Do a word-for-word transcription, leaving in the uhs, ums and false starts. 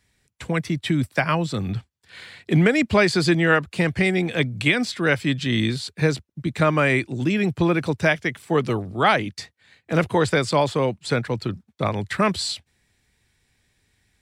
twenty-two thousand. In many places in Europe, campaigning against refugees has become a leading political tactic for the right. And of course, that's also central to Donald Trump's